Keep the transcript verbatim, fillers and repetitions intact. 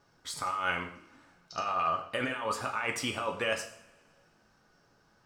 time. Uh, and then I was I T help desk